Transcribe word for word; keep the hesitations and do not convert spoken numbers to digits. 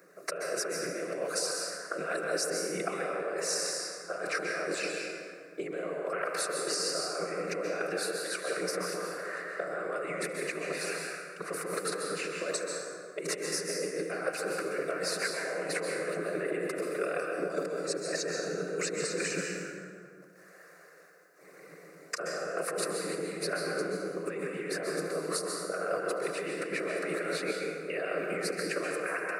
Das ist die Mailbox an eines the iOS uh, triage email app service. I really enjoy that. This is describing stuff. Um, I use PageRank for photo storage, but it is an absolutely very nice trial. I strongly recommend that you take a look at that. Web is a better, more secure solution. Uh, for some reason, you use Amazon, they use Amazon Doubles, uh, was PageRank, you can actually yeah, use the PageRank app.